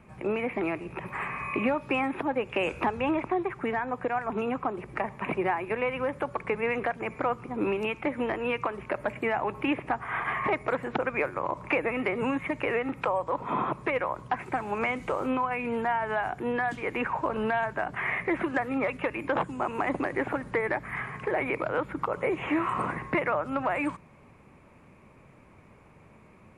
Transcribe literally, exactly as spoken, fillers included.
Mire, señorita, yo pienso de que también están descuidando, creo, a los niños con discapacidad. Yo le digo esto porque vive en carne propia. Mi nieta es una niña con discapacidad autista. El profesor biólogo quedó en denuncia, quedó en todo, pero hasta el momento no hay nada, nadie dijo nada. Es una niña que ahorita su mamá es madre soltera, la ha llevado a su colegio, pero no hay...